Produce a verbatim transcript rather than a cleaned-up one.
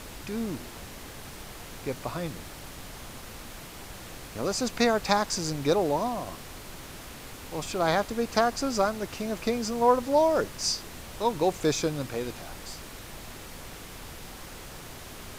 do get behind me. Now let's just pay our taxes and get along. Well, should I have to pay taxes? I'm the King of Kings and Lord of Lords. Well, go fishing and pay the tax.